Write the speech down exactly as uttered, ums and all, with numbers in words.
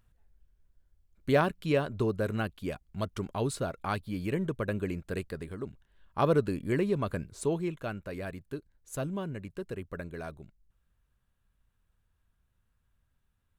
பியார் கியா தோ தர்னா கியா மற்றும் ஔசார் ஆகிய இரண்டு படங்களின் திரைக்கதைகளும் அவரது இளைய மகன் சோஹைல் கான் தயாரித்து, சல்மான் நடித்த திரைப்படங்களாகும்.